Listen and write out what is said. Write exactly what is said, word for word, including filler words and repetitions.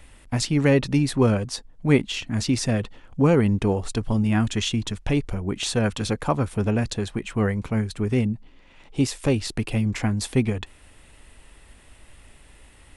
As he read these words, which, as he said, were endorsed upon the outer sheet of paper which served as a cover for the letters which were enclosed within, his face became transfigured.